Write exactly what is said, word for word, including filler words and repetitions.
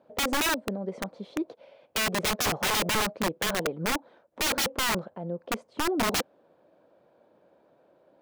aisément venant des scientifiques et des appels relatés parallèlement pour répondre à nos questions.